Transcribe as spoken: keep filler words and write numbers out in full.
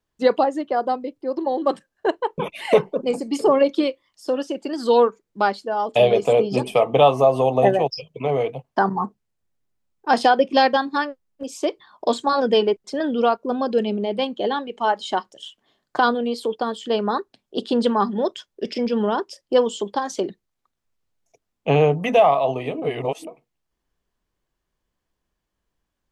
Yapay zekadan bekliyordum, olmadı. Neyse, bir sonraki soru setini zor başlığı altında Evet evet isteyeceğim. lütfen. Biraz daha zorlayıcı Evet, olacak. Bu ne böyle? tamam. Aşağıdakilerden hangisi Osmanlı Devleti'nin duraklama dönemine denk gelen bir padişahtır? Kanuni Sultan Süleyman, ikinci. Mahmut, üçüncü. Murat, Yavuz Sultan Selim. Ee, bir daha alayım öyle olsun.